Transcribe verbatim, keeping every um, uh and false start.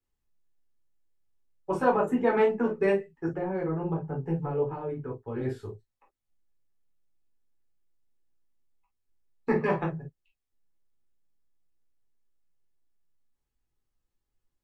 O sea, básicamente usted, ustedes agarraron bastantes malos hábitos por eso.